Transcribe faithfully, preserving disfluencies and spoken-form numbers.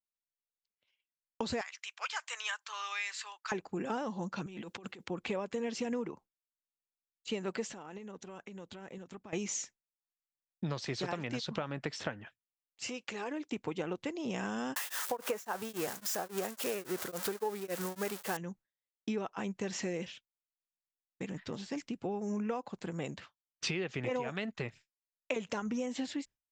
O sea, el tipo ya tenía todo eso calculado, Juan Camilo, porque ¿por qué va a tener cianuro? Siendo que estaban en otro, en otra, en otro país. No, sí, eso Ya el también es tipo, supremamente extraño. sí, claro, el tipo ya lo tenía, porque sabía, sabían que de pronto el gobierno americano iba a interceder. Pero entonces el tipo, un loco tremendo. Sí, Pero definitivamente. él también se suicidó.